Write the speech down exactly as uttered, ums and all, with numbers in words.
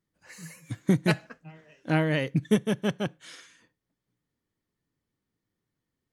All right. All right.